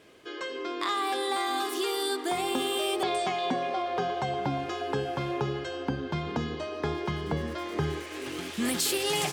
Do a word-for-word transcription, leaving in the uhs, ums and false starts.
Начали